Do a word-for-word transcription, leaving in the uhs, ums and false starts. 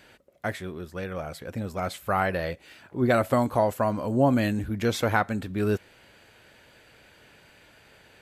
Actually, it was later last week. I think it was last Friday. We got a phone call from a woman who just so happened to be listening.